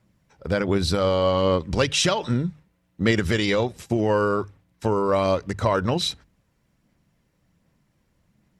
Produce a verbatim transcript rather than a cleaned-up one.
that it was uh, Blake Shelton made a video for for uh, the Cardinals.